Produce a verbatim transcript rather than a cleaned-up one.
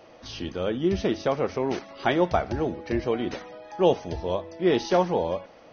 取得应税销售收入含有百分之五征收率的，若符合月销售额